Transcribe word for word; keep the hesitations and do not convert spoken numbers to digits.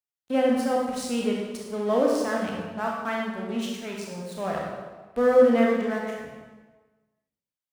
He had himself proceeded to the lowest sounding without finding the least trace in the soil, burrowed in every direction.